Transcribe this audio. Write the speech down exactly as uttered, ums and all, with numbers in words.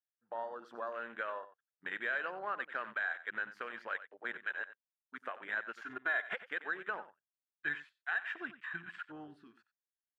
all is well and go, maybe I don't want to come back. And then Sony's like, well, wait a minute. We thought we had this in the bag. Hey, kid, where are you going? There's actually two schools of